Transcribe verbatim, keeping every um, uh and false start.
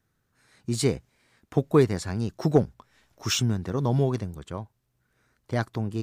이제 복고의 대상이 구십, 구십 년대로 넘어오게 된 거죠. 대학 동기